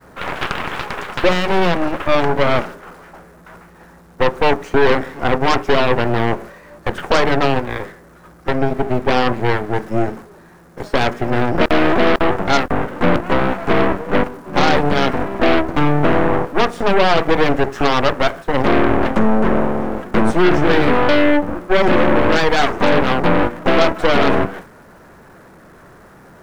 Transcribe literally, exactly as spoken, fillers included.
Danny and, and uh, the folks here, I want you all to know it's quite an honor for me to be down here with you this afternoon. Uh, I uh, once in a while get into Toronto, but uh, it's usually well right out, you know. But uh,